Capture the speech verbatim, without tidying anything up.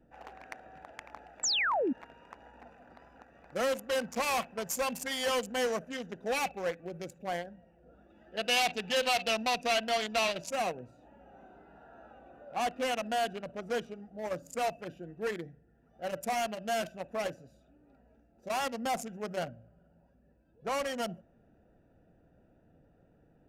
There's been talk that some C E Os may refuse to cooperate with this plan if they have to give up their multi-million dollar salaries. I can't imagine a position more selfish and greedy at a time of national crisis. So I have a message with them. Don't even